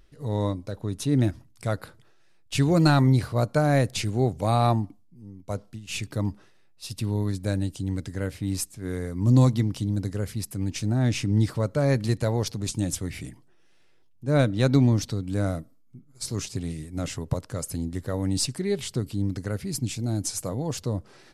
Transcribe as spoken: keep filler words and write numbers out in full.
о такой теме, как чего нам не хватает, чего вам, подписчикам сетевого издания «Кинематографист», многим кинематографистам начинающим не хватает для того, чтобы снять свой фильм. Да, я думаю, что для слушателей нашего подкаста ни для кого не секрет, что кинематографист начинается с того, что